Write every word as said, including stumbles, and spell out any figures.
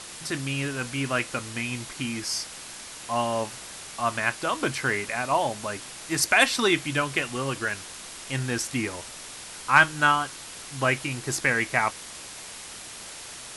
to me to be like the main piece of a Matt Dumba trade at all. Like, especially if you don't get Liljegren in this deal. I'm not liking Kasperi Cap